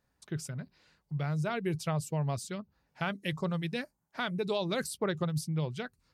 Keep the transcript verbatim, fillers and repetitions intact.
kırk sene. Benzer bir transformasyon hem ekonomide hem de doğal olarak spor ekonomisinde olacak.